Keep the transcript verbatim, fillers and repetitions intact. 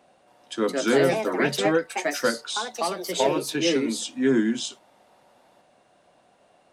To observe, to observe the rhetoric, tricks, tricks politicians, politicians use, use